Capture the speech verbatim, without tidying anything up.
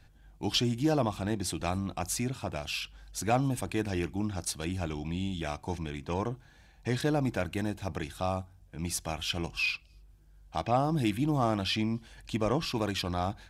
וכשהגיע למחנה בסודאן עציר חדש, סגן מפקד הארגון הצבאי הלאומי יעקב מרידור, החלה מתארגנת הבריחה מספר שלוש. הפעם הבינו האנשים כי בראש ובראשונה